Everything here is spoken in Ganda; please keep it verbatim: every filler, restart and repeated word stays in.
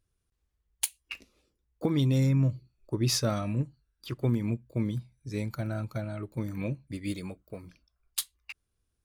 kkumi n'emu ku bisaamu kikumi mu kkumi zenkanankana lukumi mu bibiri mu kkumi.